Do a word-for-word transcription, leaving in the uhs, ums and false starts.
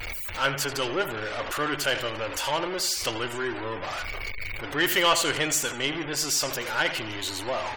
I'm to deliver a prototype of an autonomous delivery robot. The briefing also hints that maybe this is something I can use as well.